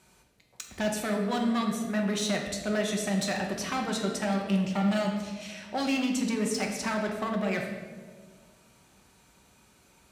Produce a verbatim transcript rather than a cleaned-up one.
That's for a one-month membership to the leisure centre at the Talbot Hotel in Clonmel. All you need to do is text Talbot followed by your